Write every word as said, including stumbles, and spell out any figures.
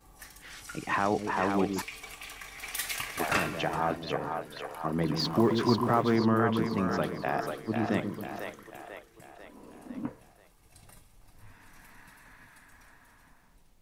Like how how would what kind of jobs or, or maybe sports would probably emerge and things like that. What do you think?